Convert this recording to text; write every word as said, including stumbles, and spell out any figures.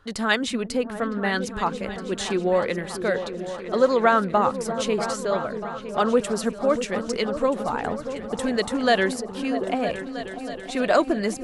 At times she would take from a man's pocket, which she wore in her skirt, a little round box of chased silver, on which was her portrait in profile, between the two letters Q A. She would open this